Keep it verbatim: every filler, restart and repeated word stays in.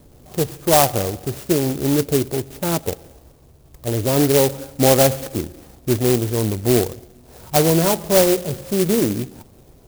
castrato to sing in the papal chapel. Alessandro Moreschi, his name is on the board. I will now play a C D